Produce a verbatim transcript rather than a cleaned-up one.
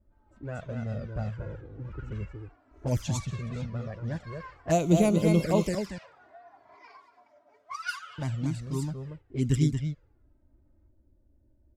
Na, een uh, paar, uh, hoe moet ik het zeggen, potjes tussen, maar maakt niet uit. Uh, we gaan, uh, we gaan nog altijd, altijd naar nieuws komen. E drie.